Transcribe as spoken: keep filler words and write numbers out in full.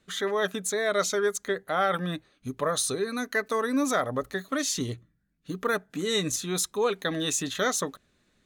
бывшего офицера советской армии, и про сына, который на заработках в России, и про пенсию, сколько мне сейчас ук...